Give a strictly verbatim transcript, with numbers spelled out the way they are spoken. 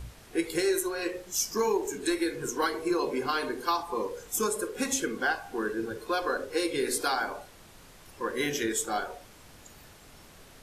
Occasionally, he strove to dig in his right heel behind Akafo so as to pitch him backward in the clever A J style, or A J style.